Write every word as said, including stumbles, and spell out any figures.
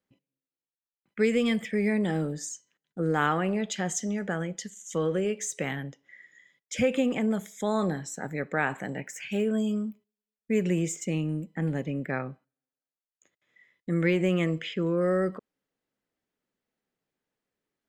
Breathing in through your nose, allowing your chest and your belly to fully expand, taking in the fullness of your breath and exhaling, releasing, and letting go. And breathing in pure